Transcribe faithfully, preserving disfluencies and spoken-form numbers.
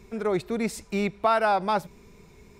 Alejandro Isturiz, y para más